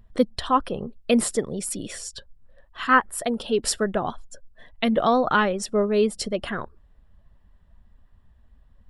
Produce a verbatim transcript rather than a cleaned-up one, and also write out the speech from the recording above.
The talking instantly ceased. Hats and capes were doffed, and all eyes were raised to the Count.